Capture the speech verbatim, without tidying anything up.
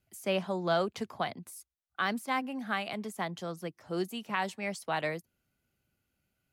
say hello to Quince. I'm snagging high-end essentials like cozy cashmere sweaters,